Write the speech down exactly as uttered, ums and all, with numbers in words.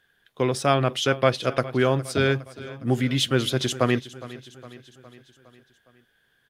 Kolosalna przepaść, atakujący. Mówiliśmy, że przecież pamiętasz.